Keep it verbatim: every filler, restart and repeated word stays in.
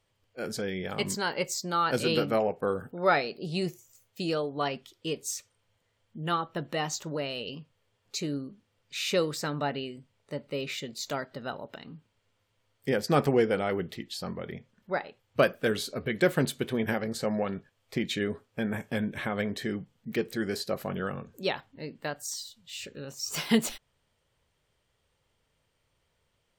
as a um, it's not it's not as a, a developer, right? You th- feel like it's not the best way to show somebody that they should start developing. Yeah, it's not the way that I would teach somebody. Right. But there's a big difference between having someone teach you and and having to get through this stuff on your own. Yeah, that's sure. That's, that's